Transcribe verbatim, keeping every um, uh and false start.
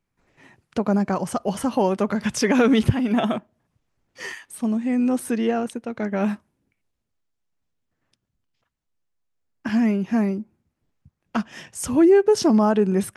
とかなんかおさ、お作法とかが違うみたいな、その辺のすり合わせとかが、はいはい。あ、そういう部署もあるんです